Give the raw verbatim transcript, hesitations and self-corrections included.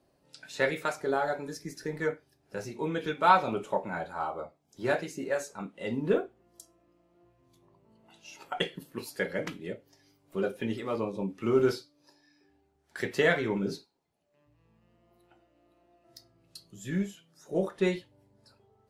Sherryfass gelagerten Whiskys trinke, dass ich unmittelbar so eine Trockenheit habe. Hier hatte ich sie erst am Ende. Speichelfluss, der rennt mir. Obwohl das finde ich immer so, so ein blödes Kriterium ist. Süß, fruchtig,